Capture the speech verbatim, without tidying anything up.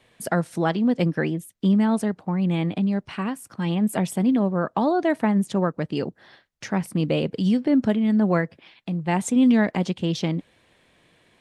are flooding with inquiries, emails are pouring in, and your past clients are sending over all of their friends to work with you. Trust me, babe, you've been putting in the work, investing in your education,